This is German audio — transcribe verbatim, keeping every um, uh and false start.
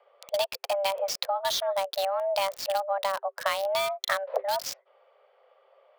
liegt in der historischen Region der Sloboda Ukraine am Fluss